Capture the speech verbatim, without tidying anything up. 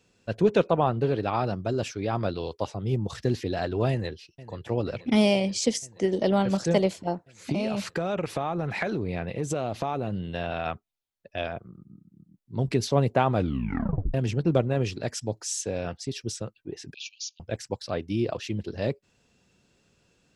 تويتر طبعا دغري العالم بلشوا يعملوا تصاميم مختلفة لألوان الكنترولر. ايه شفت الألوان المختلفة. في ايه. أفكار فعلا حلوة يعني. إذا فعلا آآ آآ ممكن سوني تعمل مش مثل برنامج الأكس بوكس، نسيت شو بس الأكس بوكس آي دي أو شيء مثل هيك،